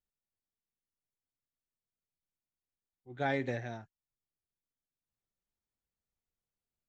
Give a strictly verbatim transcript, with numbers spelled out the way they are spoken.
वो गाइड है, हाँ।